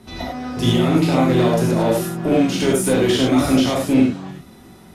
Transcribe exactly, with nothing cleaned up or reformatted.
Die Anklage lautet auf umstürzerische Machenschaften